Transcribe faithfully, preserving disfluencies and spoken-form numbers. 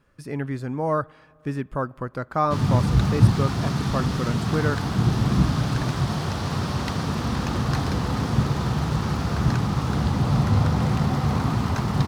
interviews, and more, visit park report dot com. Follow us on Facebook, at The Park Report on Twitter.